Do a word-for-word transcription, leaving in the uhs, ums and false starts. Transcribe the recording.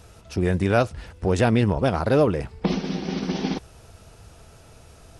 su identidad, pues ya mismo. Venga, redoble.